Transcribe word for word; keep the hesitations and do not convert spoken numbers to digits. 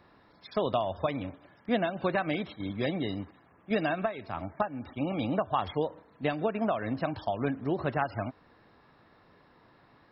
受到欢迎。越南国家媒体援引越南外长范平明的话说，两国领导人将讨论如何加强